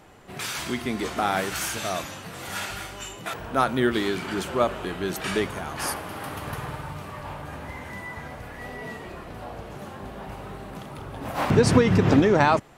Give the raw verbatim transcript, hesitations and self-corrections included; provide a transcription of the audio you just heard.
we can get by. It's uh, not nearly as disruptive as the big house. This week at the new house,